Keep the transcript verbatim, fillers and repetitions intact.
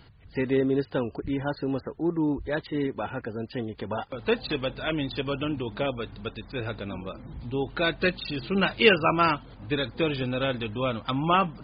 sai dai ministan kuɗi Hasu Masa'udu ya ce ba haka zancen yake ba. Ta ce ba ta amince ba don doka ba ta ce haka nan ba. Doka ta ce suna iya zama director general da duwano amma